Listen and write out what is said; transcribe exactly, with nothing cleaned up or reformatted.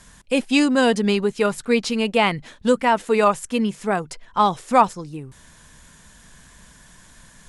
If you murder me with your screeching again, look out for your skinny throat. I'll throttle you.